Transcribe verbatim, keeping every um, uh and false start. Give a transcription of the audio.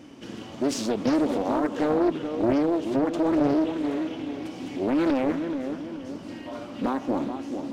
This is a beautiful hard code, wheel four twenty-eight, Lion Air, Mach one.